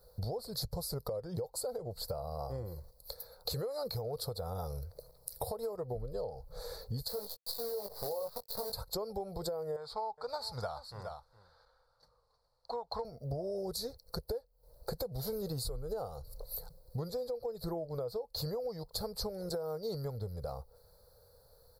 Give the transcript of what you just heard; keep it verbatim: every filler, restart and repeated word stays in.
무엇을 짚었을까를 역산해 봅시다. 음. 김영현 경호처장 커리어를 보면요. 이천십칠 년 구월 합참작전본부장에서 끝났습니다. 끝났습니다. 음. 그, 그럼 뭐지? 그때? 그때 무슨 일이 있었느냐? 문재인 정권이 들어오고 나서 김용우 육참총장이 임명됩니다.